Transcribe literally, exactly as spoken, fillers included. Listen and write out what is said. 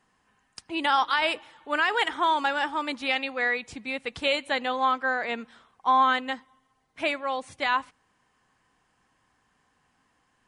You know, I when I went home, I went home in January to be with the kids. I no longer am on payroll staff.